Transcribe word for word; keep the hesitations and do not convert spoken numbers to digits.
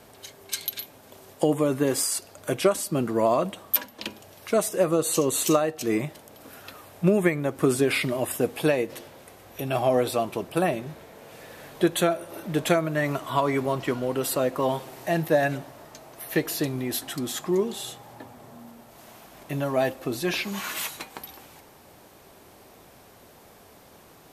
over this adjustment rod, just ever so slightly, moving the position of the plate in a horizontal plane, deter determining how you want your motorcycle, and then fixing these two screws in the right position.